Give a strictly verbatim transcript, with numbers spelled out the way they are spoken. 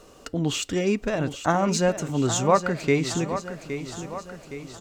onderstrepen en het aanzetten van de zwakke geestelijke